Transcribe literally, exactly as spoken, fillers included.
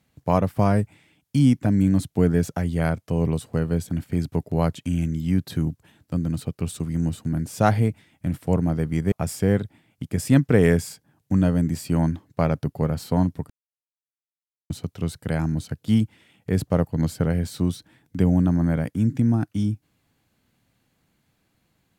Spotify. Y también nos puedes hallar todos los jueves en Facebook Watch y en YouTube, donde nosotros subimos un mensaje en forma de video a hacer y que siempre es una bendición para tu corazón, porque nosotros creamos aquí es para conocer a Jesús de una manera íntima y